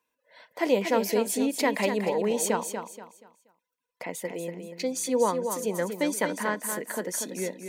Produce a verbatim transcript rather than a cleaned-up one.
他脸上随即绽开一抹微笑。凯瑟琳真希望自己能分享他此刻的喜悦。